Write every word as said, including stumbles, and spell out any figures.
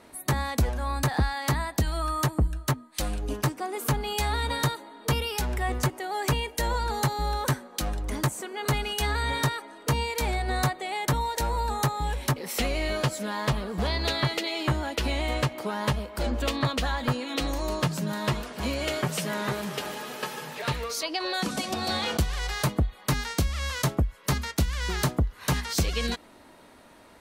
sta ਜਦੋਂ ਦਾ ਆਇਆ ਤੂੰ ਇੱਕ ਗੱਲ ਸੁਣਿਆ ਨਾ ਮੇਰੀ ਅੱਖਾਂ 'ਚ ਤੂੰ ਹੀ ਤੂੰ ਗੱਲ ਸੁਣ ਮੇਰੀ ਯਾਰਾ ਮੇਰੇ ਨਾਂ ਤੇ ਤੂੰ ਦੂਰ It feels right when I'm near you I can't quite control my body it moves like it's on shaking my thing like shaking